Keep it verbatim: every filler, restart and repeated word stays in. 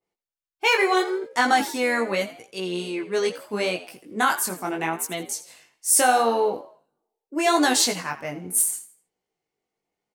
Hey everyone, Emma here with a really quick, not so fun announcement. So, we all know shit happens.